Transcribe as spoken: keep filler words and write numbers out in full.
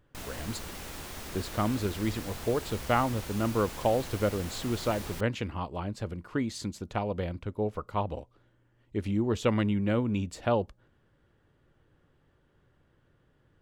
grams. This comes as recent reports have found that the number of calls to veteran suicide prevention hotlines have increased since the Taliban took over Kabul. If you or someone you know needs help,